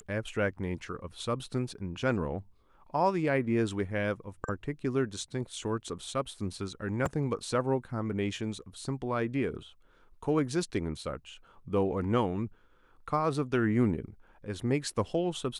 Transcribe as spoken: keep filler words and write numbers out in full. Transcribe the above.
abstract nature of substance in general, all the ideas we have of particular distinct sorts of substances are nothing but several combinations of simple ideas, coexisting in such, though unknown, cause of their union, as makes the whole substantial